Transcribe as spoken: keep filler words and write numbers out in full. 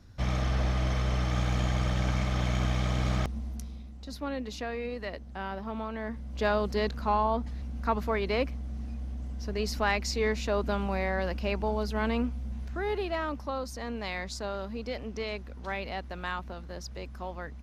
Just wanted to show you that uh, the homeowner, Joe, did call, call before you dig. So these flags here show them where the cable was running. Pretty down close in there, so he didn't dig right at the mouth of this big culvert.